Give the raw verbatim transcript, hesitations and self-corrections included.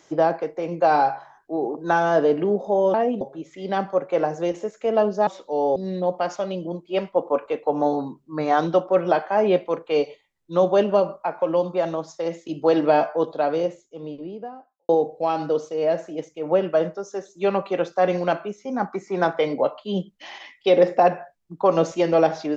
que tenga uh, nada de lujo, o piscina, porque las veces que la usamos o no paso ningún tiempo, porque como me ando por la calle, porque no vuelvo a, a Colombia, no sé si vuelva otra vez en mi vida o cuando sea, si es que vuelva. Entonces yo no quiero estar en una piscina, piscina tengo aquí, quiero estar conociendo la ciudad.